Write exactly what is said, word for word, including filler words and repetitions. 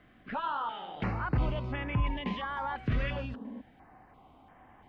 Call. I put a penny in the jar, I swear.